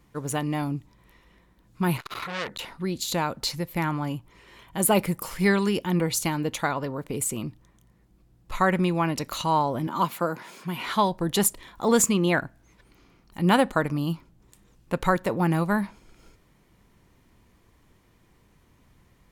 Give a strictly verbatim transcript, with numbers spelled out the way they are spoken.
was unknown. My heart reached out to the family as I could clearly understand the trial they were facing. Part of me wanted to call and offer my help or just a listening ear. Another part of me, the part that won over,